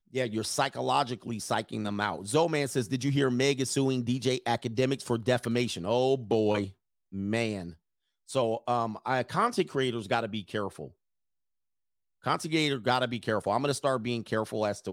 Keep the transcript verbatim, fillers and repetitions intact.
Yeah, you're psychologically psyching them out. Zoman says, did you hear Meg is suing D J Academics for defamation? Oh, boy, man. So um, I, content creators got to be careful. Content creators got to be careful. I'm going to start being careful as to